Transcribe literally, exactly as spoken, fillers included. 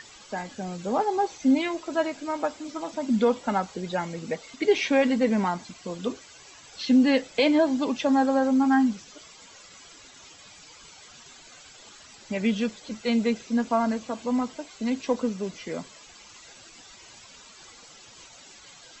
tane kanadı var ama sineğe o kadar yakından baktığımız zaman sanki dört kanatlı bir canlı gibi. Bir de şöyle de bir mantık kurdum. Şimdi en hızlı uçan aralarından hangisi? Ya vücut kitle indeksini falan hesaplamazsak sinek çok hızlı uçuyor.